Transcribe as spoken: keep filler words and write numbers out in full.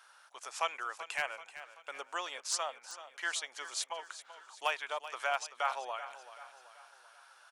with the thunder of the cannon, and the brilliant sun, piercing through the smoke, lighted up the vast battle line.